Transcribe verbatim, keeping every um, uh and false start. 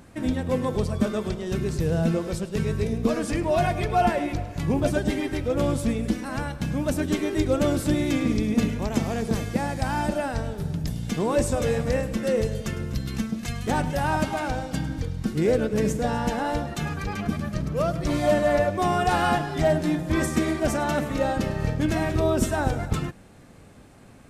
Niña como cosa cuando coña yo que se da los besos chiquitín. Conocí por aquí por ahí un beso chiquitico con un swing. Ah, un beso chiquitico con un swing. Ahora, ahora que agarra muy suavemente, que atrapa y en donde está. Lo tiene moral y es difícil desafiar. Me gusta